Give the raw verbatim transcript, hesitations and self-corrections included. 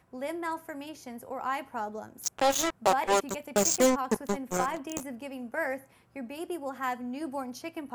limb malformations, or eye problems. But if you get the chickenpox within five days of giving birth, your baby will have newborn chickenpox.